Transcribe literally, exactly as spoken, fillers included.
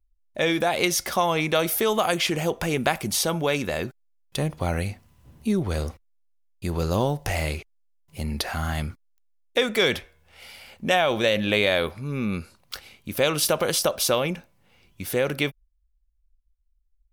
Oh, that is kind. I feel that I should help pay him back in some way, though. Don't worry. You will. You will all pay in time. Oh, good. Now then, Leo. Hmm. You failed to stop at a stop sign. You failed to give